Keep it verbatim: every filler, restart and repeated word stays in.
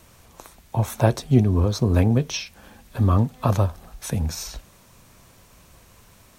of that universal language, among other things.